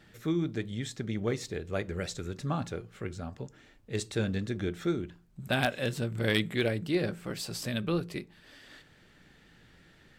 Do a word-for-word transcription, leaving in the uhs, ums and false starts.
Food that used to be wasted, like the rest of the tomato, for example, is turned into good food. That is a very good idea for sustainability.